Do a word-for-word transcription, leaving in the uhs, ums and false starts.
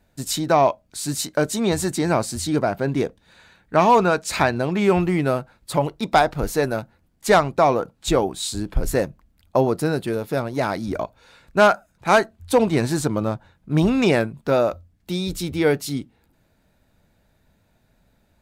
十七到十七，呃，今年是减少十七个百分点。然后呢，产能利用率呢，从 百分之百 呢降到了 百分之九十。哦，我真的觉得非常讶异哦。那它重点是什么呢？明年的第一季、第二季